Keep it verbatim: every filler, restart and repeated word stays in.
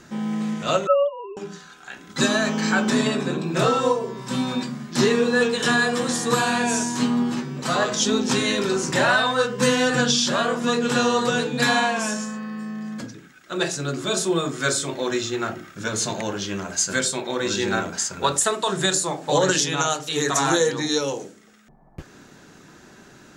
عندك حبيب منو جيبلك غان وسواس راك شو تجيب زكا ودير الشر في قلوب الناس. أما حسن هاد الفيرسون ولا الفيرسون اوريجينال؟ فيرسون اوريجينال حسن. فيرسون اوريجينال وتصنتو الفيرسون اوريجينال في الراديو.